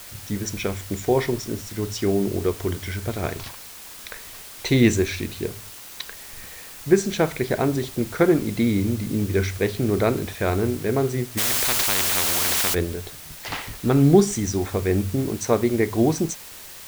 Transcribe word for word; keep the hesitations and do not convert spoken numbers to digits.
die Wissenschaften, Forschungsinstitutionen oder politische Parteien. These steht hier. Wissenschaftliche Ansichten können Ideen, die ihnen widersprechen, nur dann entfernen, wenn man sie wie Parteiparolen verwendet. Man muss sie so verwenden, und zwar wegen der großen